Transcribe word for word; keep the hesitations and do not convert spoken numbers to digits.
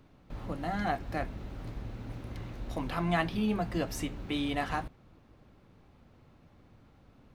หัวหน้าแต่ผมทำงานที่นี่มาเกือบสิบปีนะครับ